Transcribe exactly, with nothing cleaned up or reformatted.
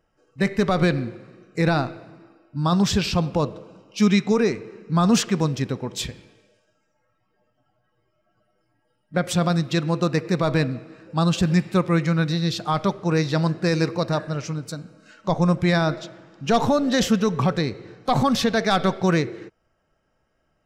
দেখতে পাবেন এরা মানুষের সম্পদ চুরি করে মানুষকে বঞ্চিত করছে। ব্যবসা বাণিজ্যের মতো দেখতে পাবেন মানুষের নিত্য প্রয়োজনীয় জিনিস আটক করে, যেমন তেলের কথা আপনারা শুনেছেন, কখনো পেঁয়াজ, যখন যে সুযোগ ঘটে তখন সেটাকে আটক করে